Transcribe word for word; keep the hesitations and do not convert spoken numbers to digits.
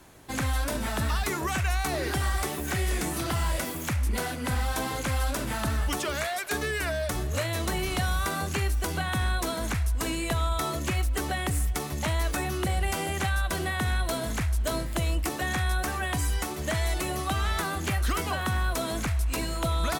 Are you ready? Life is life. Na, na, na, na, na. Put your hands in the air. When we all give the power, we all give the best. Every minute of an hour, don't think about the rest. Then you all get Come the on. power. You all